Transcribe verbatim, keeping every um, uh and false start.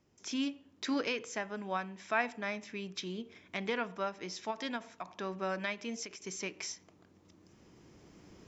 T two eight seven one five nine three G and date of birth is fourteen of October nineteen sixty six